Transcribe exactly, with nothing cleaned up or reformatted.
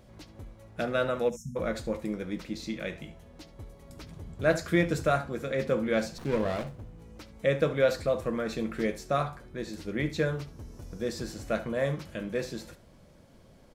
And then I'm also exporting the V P C I D. Let's create a stack with the A W S C L I. A W S CloudFormation create stack. This is the region, this is the stack name, and this is the